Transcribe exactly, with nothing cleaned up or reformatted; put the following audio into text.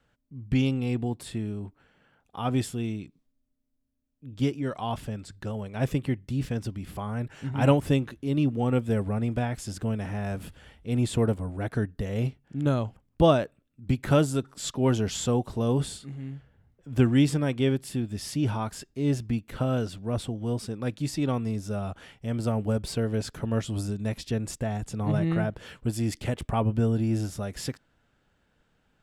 being able to obviously get your offense going. I think your defense will be fine. Mm-hmm. I don't think any one of their running backs is going to have any sort of a record day. No. But because the scores are so close, mm-hmm. the reason I give it to the Seahawks is because Russell Wilson, like you see it on these uh, Amazon Web Service commercials, the next gen stats and all mm-hmm. that crap, with these catch probabilities is like six.